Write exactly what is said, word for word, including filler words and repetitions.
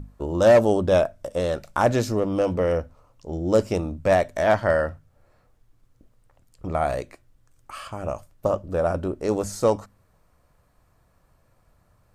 level that, and I just remember looking back at her like, how the fuck did I do? It was so